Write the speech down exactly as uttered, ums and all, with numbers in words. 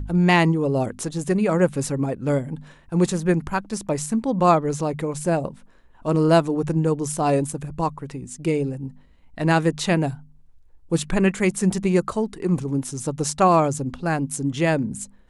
a manual art such as any artificer might learn, and which has been practiced by simple barbers like yourself, on a level with the noble science of Hippocrates, Galen, and Avicenna, which penetrates into the occult influences of the stars and plants and gems,